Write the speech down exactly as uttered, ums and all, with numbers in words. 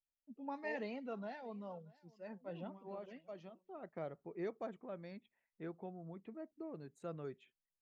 Tipo uma Ou merenda, né? Ou não? Se serve pra janta eu acho também? para jantar, cara. Pô, eu, particularmente, eu como muito McDonald's à noite.